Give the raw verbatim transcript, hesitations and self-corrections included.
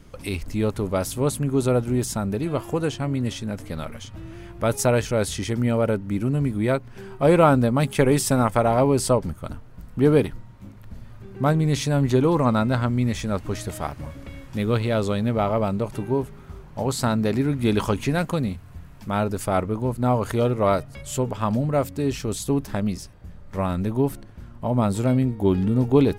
احتیاط و وسواس میگذارد روی صندلی و خودش هم مینشیند کنارش. بعد سرش را از شیشه میآورد بیرون و میگوید آی راننده، من کرایه سه نفر عقب رو حساب میکنم، بیا بریم. من مینشینم جلو و راننده هم مینشیند پشت فرمان. نگاهی از آینه به عقب انداخت و گفت آقا صندلی رو گلی خاکی نکنی. مرد فربه گفت نه آقا خیال راحت، صبح حموم رفته، شسته و تمیزه. راننده گفت آقا منظورم این گلدون و گلته.